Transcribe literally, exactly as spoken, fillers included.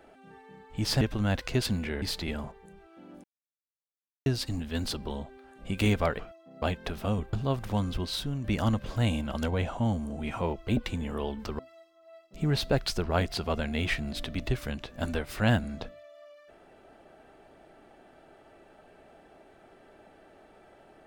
He sent diplomat Kissinger to steal. He is invincible. He gave our right to vote. Our loved ones will soon be on a plane on their way home, we hope. eighteen-year-old the He respects the rights of other nations to be different and their friend.